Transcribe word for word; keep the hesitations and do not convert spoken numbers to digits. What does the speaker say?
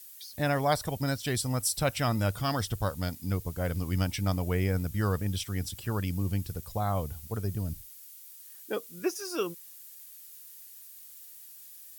And our last couple of minutes, Jason, let's touch on the Commerce Department notebook item that we mentioned on the way in, the Bureau of Industry and Security moving to the cloud. What are they doing? No, this is a